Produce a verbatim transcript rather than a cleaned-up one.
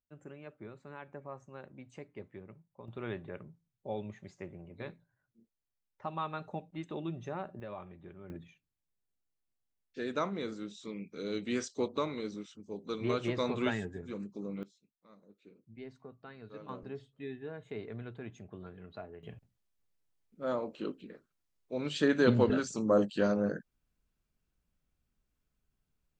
tırın yapıyor. Sonra her defasında bir check yapıyorum. Kontrol ediyorum. Olmuş mu istediğin gibi. Tamamen complete olunca devam ediyorum. Öyle düşün. Şeyden mi yazıyorsun? E, V S Code'dan mı yazıyorsun kodlarını? Daha çok Android Studio mu kullanıyorsun? Ha, okay. V S Code'dan yazıyorum. Güzel, Android Studio'da şey emülatör için kullanıyorum sadece. Ha, okey okey. Onu şey de yapabilirsin belki yani.